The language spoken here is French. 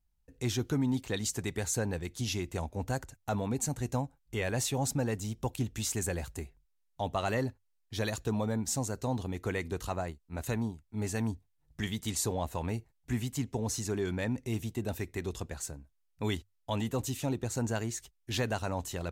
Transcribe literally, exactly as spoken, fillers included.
et je communique la liste des personnes avec qui j'ai été en contact à mon médecin traitant et à l'assurance maladie pour qu'ils puissent les alerter. En parallèle, j'alerte moi-même sans attendre mes collègues de travail, ma famille, mes amis. Plus vite ils seront informés, plus vite ils pourront s'isoler eux-mêmes et éviter d'infecter d'autres personnes. Oui, en identifiant les personnes à risque, j'aide à ralentir la